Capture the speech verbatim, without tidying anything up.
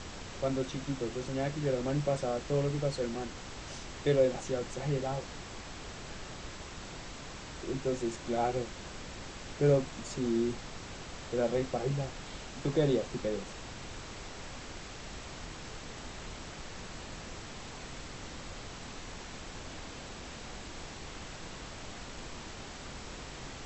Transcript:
cuando chiquito. Yo soñaba que yo era el man y pasaba todo lo que pasó el man, pero demasiado exagerado. Entonces, claro, pero sí, era re paila. ¿Tú qué harías? ¿Tú qué harías?